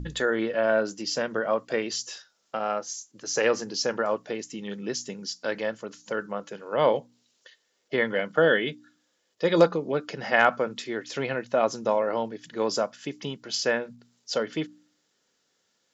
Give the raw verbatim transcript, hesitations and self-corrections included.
inventory as December outpaced, uh, the sales in December outpaced the new listings again for the third month in a row here in Grand Prairie. Take a look at what can happen to your three hundred thousand dollar home if it goes up fifteen percent, sorry,